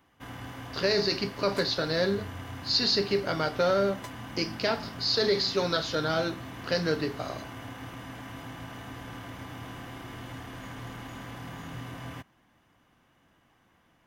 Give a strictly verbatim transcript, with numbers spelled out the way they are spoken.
treize équipes professionnelles, six équipes amateurs et quatre sélections nationales prennent le départ.